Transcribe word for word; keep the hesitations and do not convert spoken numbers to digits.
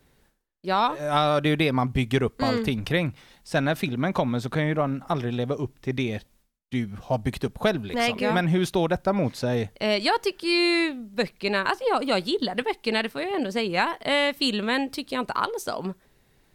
Ja. Ja, det är ju det man bygger upp mm. allting kring. Sen när filmen kommer så kan ju den aldrig leva upp till det du har byggt upp själv liksom. Nej, men hur står detta mot sig? Eh, jag tycker ju böckerna, alltså jag, jag gillade böckerna, det får jag ändå säga. Eh, filmen tycker jag inte alls om.